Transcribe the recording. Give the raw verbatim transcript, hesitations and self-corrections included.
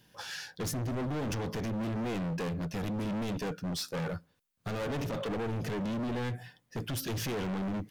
Resident Evil due è un gioco terribilmente, ma terribilmente d'atmosfera. Hanno veramente fatto un lavoro incredibile. Se tu stai fermo in un